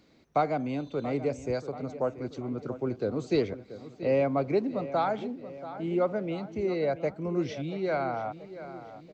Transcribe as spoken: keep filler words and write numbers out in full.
pagamento, né, e de acesso ao transporte coletivo metropolitano. Ou seja, é uma grande vantagem e, obviamente, a tecnologia